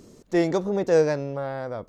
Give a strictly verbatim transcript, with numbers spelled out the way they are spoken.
จีนก็เพิ่งไปเจอกันมาแบบ